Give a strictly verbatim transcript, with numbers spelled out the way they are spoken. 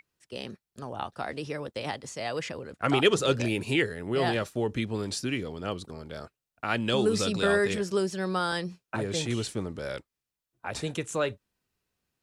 game in the wild card to hear what they had to say. I wish I would have. I mean, it was ugly in here, and we yeah. only have four people in the studio when that was going down. I know Lucy it was ugly Burge out there. was losing her mind. I yeah, think, she was feeling bad. I think it's like